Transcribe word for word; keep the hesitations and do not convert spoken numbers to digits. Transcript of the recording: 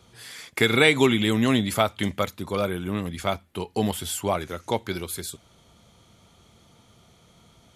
che regoli le unioni di fatto, in particolare le unioni di fatto omosessuali tra coppie dello stesso